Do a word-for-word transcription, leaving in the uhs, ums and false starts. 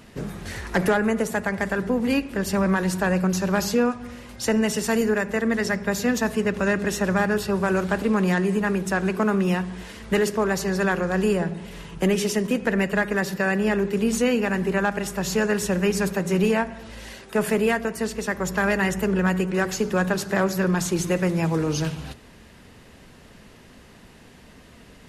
Actualment està tancat al públic pel seu mal estat de conservació, sent necessari dur a terme les actuacions a fi de poder preservar el seu valor patrimonial i dinamitzar l'economia de les poblacions de la rodalia. En aquest sentit, permetrà que la ciutadania l'utilitzi i garantirà la prestació dels serveis d'hostatgeria que oferia a tots els que s'acostaven a aquest emblemàtic lloc situat als peus del massís de Penyagolosa.